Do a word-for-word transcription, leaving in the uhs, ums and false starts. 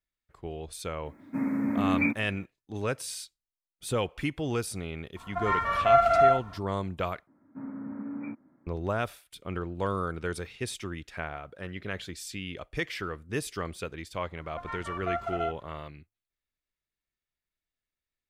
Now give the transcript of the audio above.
Cool. So, um, and let's, so people listening, if you go to cocktail drum dot com, on the left under Learn, there's a history tab, and you can actually see a picture of this drum set that he's talking about, but there's a really cool, um,